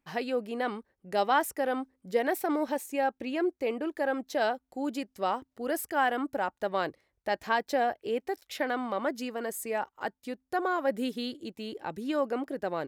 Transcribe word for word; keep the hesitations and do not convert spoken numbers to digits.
सहयोगिनं गवास्करं, जनसमूहस्य प्रियं तेण्डुल्करं च कूजित्वा पुरस्कारं प्राप्तवान्, तथा च एतत् क्षणं मम जीवनस्य अत्युत्तमावधिः इति अभियोगं कृतवान्।